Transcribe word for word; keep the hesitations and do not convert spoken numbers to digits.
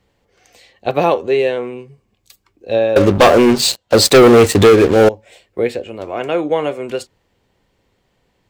About the um uh, the buttons, I still need to do a bit more research on that. But I know one of them just